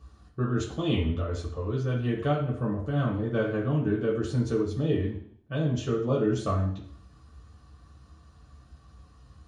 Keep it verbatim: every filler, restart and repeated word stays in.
Rivers claimed, I suppose, that he had gotten it from a family that had owned it ever since it was made, and showed letters signed